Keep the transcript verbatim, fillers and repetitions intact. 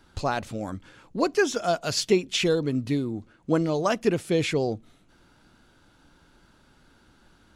platform. What does a, a state chairman do when an elected official